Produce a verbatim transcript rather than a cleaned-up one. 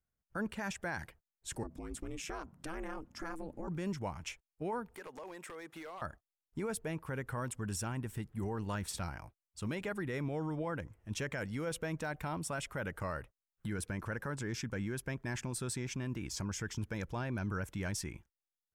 Earn cash back, score points when you shop, dine out, travel, or binge watch, or get a low intro A P R. U S Bank credit cards were designed to fit your lifestyle. So make every day more rewarding and check out usbank.com slash credit card. U S Bank credit cards are issued by U S Bank National Association N D. Some restrictions may apply. Member F D I C.